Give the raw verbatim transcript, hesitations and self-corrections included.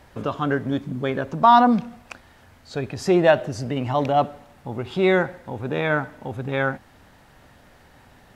the one hundred Newton weight at the bottom. So you can see that this is being held up over here, over there, over there.